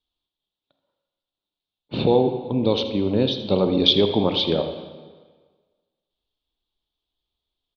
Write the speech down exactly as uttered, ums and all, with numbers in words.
Fou un dels pioners de l'aviació comercial.